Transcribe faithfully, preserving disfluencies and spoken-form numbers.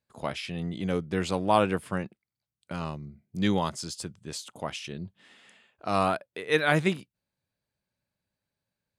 question. And, you know, there's a lot of different um, nuances to this question. Uh, and I think